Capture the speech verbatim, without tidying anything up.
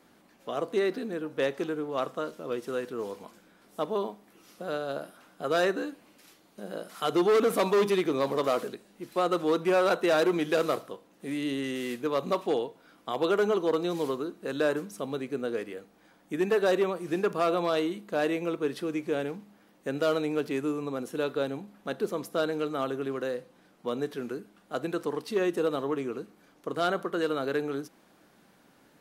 വാർത്തയായിട്ട് തന്നെ ഒരു ബാക്കിലൊരു വാർത്ത വായിച്ചതായിട്ടൊരു ഓർമ്മ. അപ്പോൾ അതായത് അതുപോലും സംഭവിച്ചിരിക്കുന്നു നമ്മുടെ നാട്ടിൽ. ഇപ്പം അത് ബോധ്യമാകാത്ത ആരും ഇല്ല എന്നർത്ഥം. ഈ ഇത് വന്നപ്പോൾ അപകടങ്ങൾ കുറഞ്ഞു എന്നുള്ളത് എല്ലാവരും സമ്മതിക്കുന്ന കാര്യമാണ്. ഇതിൻ്റെ കാര്യം ഇതിൻ്റെ ഭാഗമായി കാര്യങ്ങൾ പരിശോധിക്കാനും എന്താണ് നിങ്ങൾ ചെയ്തതെന്ന് മനസ്സിലാക്കാനും മറ്റ് സംസ്ഥാനങ്ങളിൽ നിന്ന് ആളുകൾ ഇവിടെ വന്നിട്ടുണ്ട്. അതിൻ്റെ തുടർച്ചയായ ചില നടപടികൾ പ്രധാനപ്പെട്ട ചില നഗരങ്ങളിൽ